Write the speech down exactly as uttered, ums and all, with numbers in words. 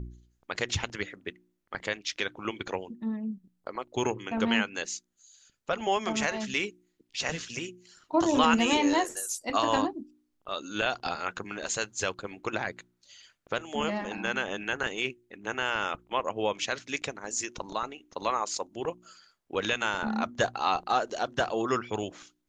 ما كانش حد بيحبني، ما كانش كده، كلهم بيكرهوني. مم. فما كره من جميع تمام. الناس. فالمهم مش عارف تمام. ليه، مش عارف ليه كره من جميع طلعني. الناس انت اه, كمان؟ آه لا، انا كان من الاساتذه وكان من كل حاجه. فالمهم ان يا انا ان انا ايه ان انا في مره، هو مش عارف ليه كان عايز يطلعني طلعني على السبوره، ولا انا مم. ابدا أ- ابدا اقول الحروف.